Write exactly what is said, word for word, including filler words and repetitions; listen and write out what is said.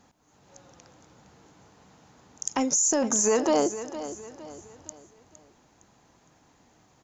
I'm so exhibit